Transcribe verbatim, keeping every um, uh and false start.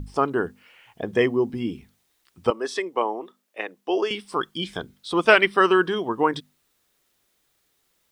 Thunder, and they will be The Missing Bone and Bully for Ethan. So without any further ado, we're going to